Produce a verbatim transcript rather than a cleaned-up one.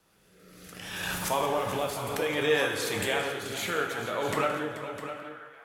Father, what a blessed thing it is to gather as a church and to open up your, open up your